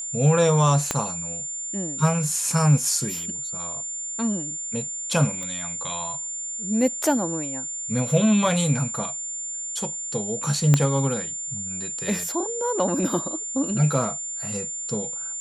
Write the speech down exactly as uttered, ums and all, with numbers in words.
俺はさ、あの、うん。炭酸水をさ、うん。めっちゃ飲むねやんか。めっちゃ飲むんや。ね、ほんまになんか、ちょっとおかしいんちゃうかぐらい飲んでえ、て、そんな飲むの？うん。なんか、えーっと、